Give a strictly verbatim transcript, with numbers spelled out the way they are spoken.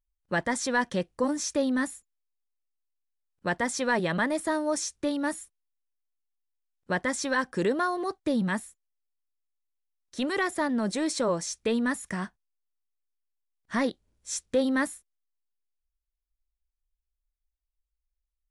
私は結婚しています。私は山根さんを知っています。私は車を持っています。木村さんの住所を知っていますか？はい、知っています。